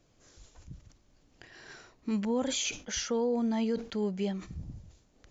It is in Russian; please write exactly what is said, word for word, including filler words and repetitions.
борщ шоу на ютубе